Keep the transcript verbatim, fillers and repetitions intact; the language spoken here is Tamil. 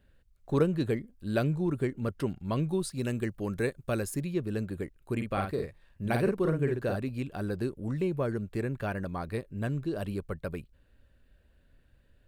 குரங்குகள், லங்கூர்கள் மற்றும் மங்கூஸ் இனங்கள் போன்ற பல சிறிய விலங்குகள் குறிப்பாக நகர்ப்புறங்களுக்கு அருகில் அல்லது உள்ளே வாழும் திறன் காரணமாக நன்கு அறியப்பட்டவை.